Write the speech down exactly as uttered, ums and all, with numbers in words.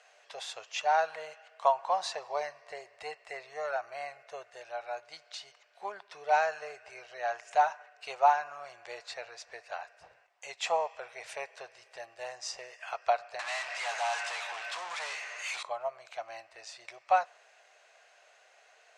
sociale con conseguente deterioramento delle radici culturali di realtà che vanno invece rispettate. E ciò per effetto di tendenze appartenenti ad altre culture economicamente sviluppate.